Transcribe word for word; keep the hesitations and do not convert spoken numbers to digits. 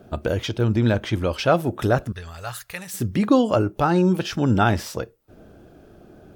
הפרק שאתם יודעים להקשיב לו עכשיו הוקלט במהלך כנס ביגור אלפיים שמונה עשרה.